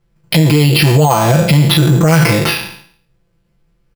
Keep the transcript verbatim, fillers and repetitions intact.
Engage wire into the bracket.